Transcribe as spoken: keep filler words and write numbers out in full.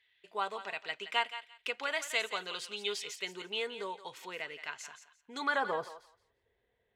adecuado para platicar, que puede ser cuando los niños estén durmiendo o fuera de casa. Número dos.